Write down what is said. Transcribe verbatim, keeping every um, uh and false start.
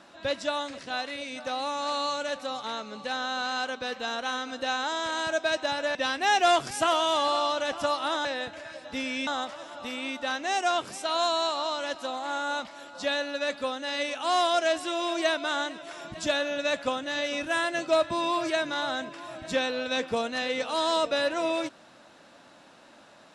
به جان خریدار تو ام در به درم در به در دیدن رخسار تو ام دیدم دیدن رخسار تو ام جلوه کن ای آرزوی من جلوه کن ای رنگ و بوی من جلوه کن ای آبروی